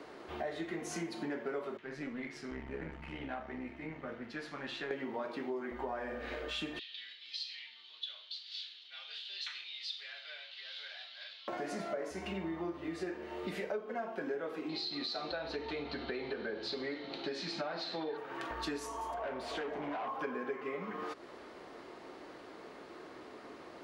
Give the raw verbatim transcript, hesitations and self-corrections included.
As you can see, it's been a bit of a busy week, so we didn't clean up anything, but we just want to show you what you will require should you do E C removal jobs. Now the first thing is we have a, we have a hammer. This is basically, we will use it, if you open up the lid of the E C U, sometimes they tend to bend a bit, so we, this is nice for just um, straightening up the lid again.